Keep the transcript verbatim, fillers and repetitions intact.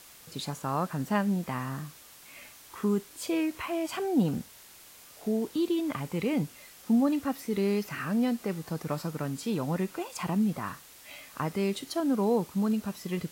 주셔서 감사합니다. 구칠팔삼 님, 고일인 아들은 굿모닝 팝스를 사 학년 때부터 들어서 그런지 영어를 꽤 잘합니다. 아들 추천으로 굿모닝 팝스를 듣고